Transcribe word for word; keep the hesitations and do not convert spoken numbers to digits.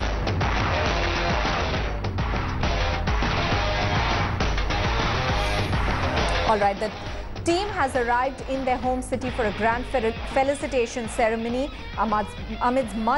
All right, the team has arrived in their home city for a grand felicitation ceremony amidst